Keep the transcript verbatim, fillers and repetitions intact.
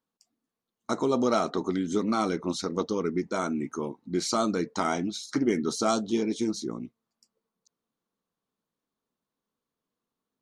Ha collaborato con il giornale conservatore britannico The Sunday Times scrivendo saggi e recensioni.